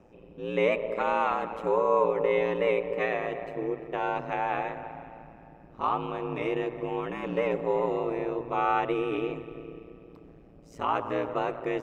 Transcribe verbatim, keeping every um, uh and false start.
लेखा छोड़ लेखे छूटा है, हम निर्गुण ले हो बारी साध बक